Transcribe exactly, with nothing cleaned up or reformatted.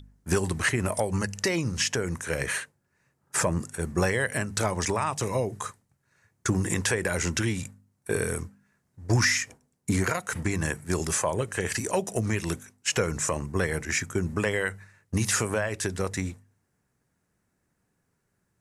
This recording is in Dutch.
wilde beginnen al meteen steun kreeg van uh, Blair. En trouwens later ook, toen in tweeduizend drie uh, Bush Irak binnen wilde vallen, kreeg hij ook onmiddellijk steun van Blair. Dus je kunt Blair niet verwijten dat hij